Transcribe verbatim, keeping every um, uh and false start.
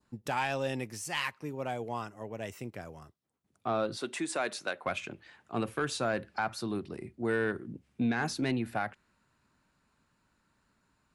dial in exactly what I want or what I think I want? Uh, so two sides to that question. On the first side, absolutely. Where mass manufacturing